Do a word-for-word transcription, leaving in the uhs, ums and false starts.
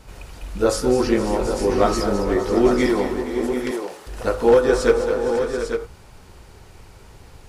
da služimo božanstvenu liturgiju, također se